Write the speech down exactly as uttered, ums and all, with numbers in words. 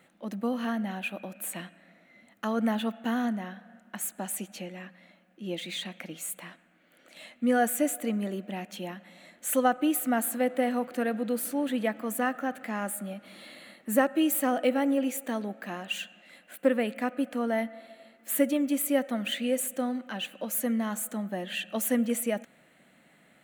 od Boha nášho Otca a od nášho Pána a Spasiteľa Ježiša Krista. Milé sestry, milí bratia, slova písma svätého, ktoré budú slúžiť ako základ kázne, zapísal evanjelista Lukáš v prvej kapitole v sedemdesiatom šiestom až v osemnástom verši. osemdesiatom